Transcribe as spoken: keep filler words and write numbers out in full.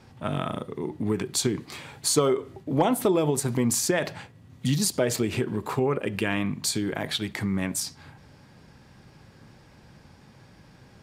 uh, with it too. So once the levels have been set, you just basically hit record again to actually commence